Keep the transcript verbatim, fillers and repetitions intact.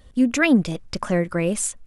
You dreamed it, declared Grace.